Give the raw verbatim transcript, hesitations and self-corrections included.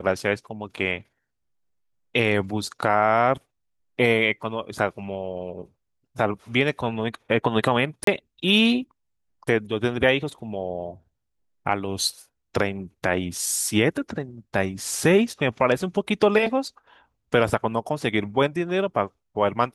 gracia es como que eh, buscar, eh, econo- o sea, como estar bien económic- económicamente y que yo tendría hijos como a los treinta y siete, treinta y seis, me parece un poquito lejos, pero hasta con no conseguir buen dinero para poder